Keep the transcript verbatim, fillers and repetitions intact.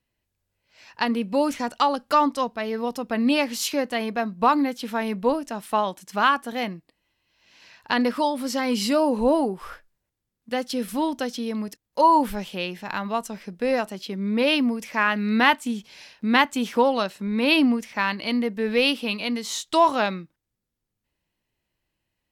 En die boot gaat alle kanten op en je wordt op en neer geschud en je bent bang dat je van je boot afvalt, het water in. En de golven zijn zo hoog dat je voelt dat je je moet overgeven aan wat er gebeurt. Dat je mee moet gaan met die, met die golf, mee moet gaan in de beweging, in de storm.